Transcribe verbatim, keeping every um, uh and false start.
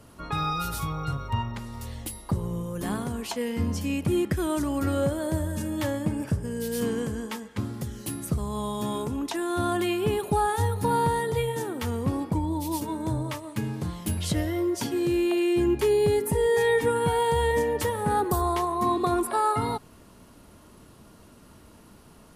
古老神奇的克鲁伦河，从这里缓缓流过，深情地滋润着茫茫草。